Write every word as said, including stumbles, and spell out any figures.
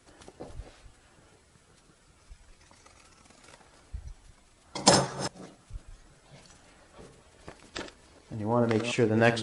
And you want to make sure the next